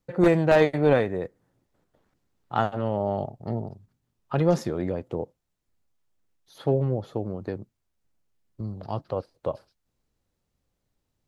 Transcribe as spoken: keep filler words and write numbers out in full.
ひゃくえん台ぐらいで、あの、うん。ありますよ、意外と。そう思う、そう思う。で、うん、あったあった。